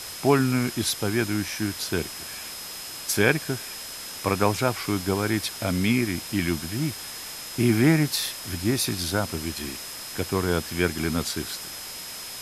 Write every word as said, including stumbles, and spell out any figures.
подпольную исповедующую церковь. Церковь, продолжавшую говорить о мире и любви и верить в десять заповедей, которые отвергли нацисты.